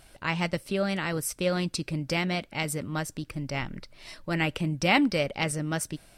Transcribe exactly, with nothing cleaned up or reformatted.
I had the feeling I was failing to condemn it as it must be condemned. When I condemned it as it must be